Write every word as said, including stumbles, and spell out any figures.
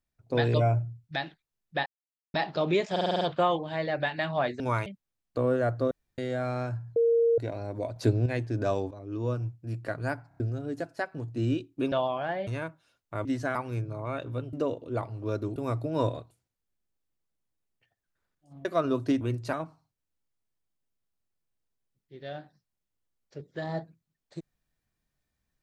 Bạn Tôi có uh, bạn bạn bạn có biết thơ câu hay là bạn đang hỏi ngoài dối? tôi là tôi uh, kiểu là bỏ trứng ngay từ đầu vào luôn thì cảm giác trứng nó hơi chắc chắc một tí bên Đó đấy. ngoài nhá, và đi xong thì nó lại vẫn độ lỏng vừa đủ, chung là cũng ổn. Thế còn luộc thịt bên trong? Thì đó, thực ra